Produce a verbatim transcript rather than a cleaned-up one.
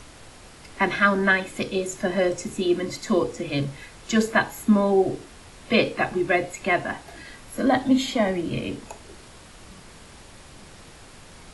and how nice it is for her to see him and to talk to him. Just that small bit that we read together. So let me show you.